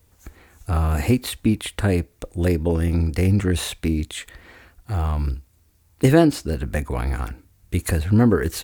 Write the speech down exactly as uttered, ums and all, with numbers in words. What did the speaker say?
uh, hate speech type labeling, dangerous speech, um, events that have been going on. Because remember, it's